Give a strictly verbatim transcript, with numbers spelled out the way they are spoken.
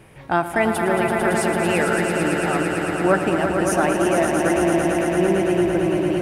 Uh, Friends really persevered in um, working up this idea and bringing it to the community,